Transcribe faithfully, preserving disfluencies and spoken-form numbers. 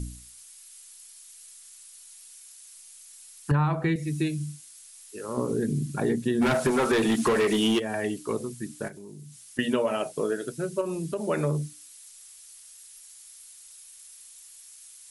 Ah, ok, sí, sí. Yo, en- hay aquí unas tiendas de licorería y cosas y tan vino barato. De, o sea, son, son buenos.